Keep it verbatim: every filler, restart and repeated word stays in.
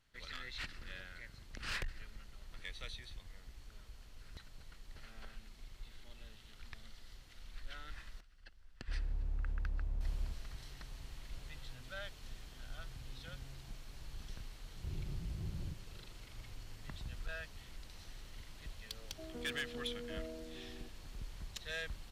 Regulations for yeah. cats driven and all. Okay, so that's useful. Yeah. Yeah. And you follow the commands. Down. Pinch in the back. Yeah, so. Pinch in the back. Good girl. Good reinforcement, yeah. Tap.